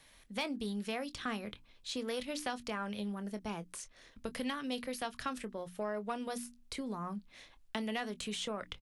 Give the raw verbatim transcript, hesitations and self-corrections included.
Then, being very tired, she laid herself down in one of the beds, but could not make herself comfortable, for one was too long, and another too short.